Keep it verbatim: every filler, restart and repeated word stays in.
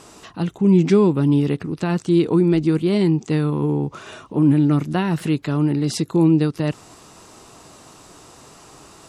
Alcuni giovani reclutati o in Medio Oriente o, o nel Nord Africa o nelle seconde o terze